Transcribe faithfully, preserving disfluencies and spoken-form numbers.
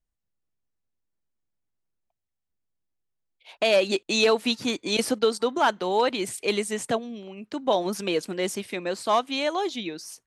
É, e, e eu vi que isso dos dubladores, eles estão muito bons mesmo nesse filme. Eu só vi elogios.